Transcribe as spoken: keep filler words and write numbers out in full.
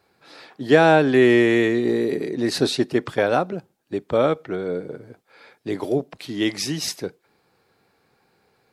Il y a les, les sociétés préalables, les peuples, les groupes qui existent